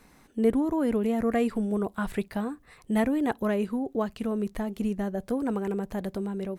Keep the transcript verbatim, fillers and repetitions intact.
Nĩruo rũĩ rũrĩa rũraihu mũno Afrika na rwĩna ũraihu wa kilomita ngiri ithathatũ na magana matandatũ ma mĩrongo